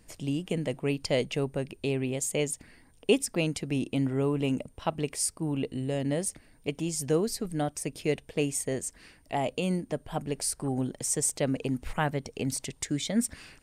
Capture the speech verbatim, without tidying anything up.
League in the Greater Joburg area says it's going to be enrolling public school learners, at least those who've not secured places uh, in the public school system in private institutions.